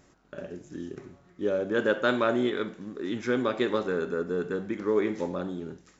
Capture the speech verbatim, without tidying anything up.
I see ya because that time money insurance market was the the the big roll in for money